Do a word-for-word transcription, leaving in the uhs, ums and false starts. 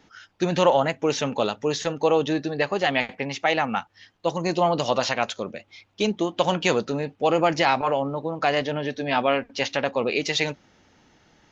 তুমি ধরো অনেক পরিশ্রম করলা, পরিশ্রম করো যদি তুমি দেখো যে আমি একটা জিনিস পাইলাম না, তখন কিন্তু তোমার মধ্যে হতাশা কাজ করবে। কিন্তু তখন কি হবে, তুমি পরের বার যে আবার অন্য কোনো কাজের জন্য যে তুমি আবার চেষ্টাটা করবে, এই চেষ্টা কিন্তু